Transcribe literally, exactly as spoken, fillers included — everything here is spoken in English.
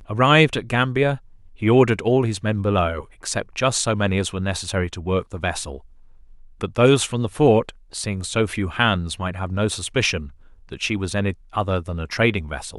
Arrived at Gambia, he ordered all his men below, except just so many as were necessary to work the vessel, that those from the fort, seeing so few hands, might have no suspicion that she was any other than a trading vessel.